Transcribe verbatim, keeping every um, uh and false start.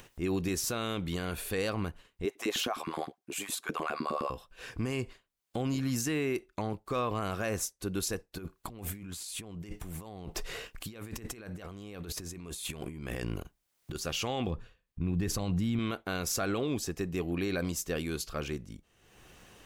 et au dessin bien ferme, était charmant jusque dans la mort. Mais on y lisait encore un reste de cette convulsion d'épouvante qui avait été la dernière de ces émotions humaines. De sa chambre, nous descendîmes un salon où s'était déroulée la mystérieuse tragédie.